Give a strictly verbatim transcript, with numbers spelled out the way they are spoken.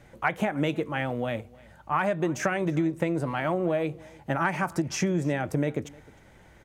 I can't make it my own way. I have been trying to do things in my own way, and I have to choose now to make a